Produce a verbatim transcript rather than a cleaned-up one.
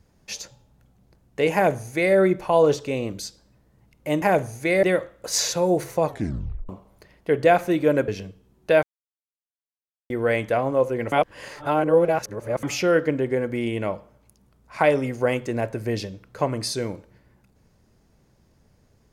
They have very polished games. And have very, they're so fucking, they're definitely going to vision. Definitely ranked. I don't know if they're going to, uh, I'm sure they're going to be, you know, highly ranked in that division coming soon.